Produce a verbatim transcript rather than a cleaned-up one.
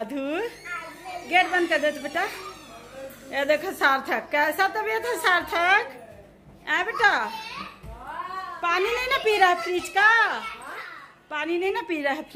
मधु gate बंद कर दे तो बेटा। ये देखो सार्थक, कैसा तबीयत है सार्थक? आ बेटा पानी नहीं ना पी रहा है फ्रिज का, पानी नहीं ना पी रहा है।